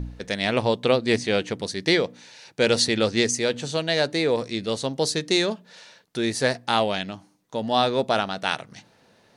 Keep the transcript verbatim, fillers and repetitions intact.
que tenían los otros dieciocho positivos. Pero si los dieciocho son negativos y dos son positivos, tú dices, ah, bueno, ¿cómo hago para matarme?